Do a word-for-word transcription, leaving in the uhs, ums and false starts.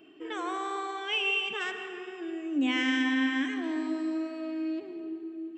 nói thanh nhã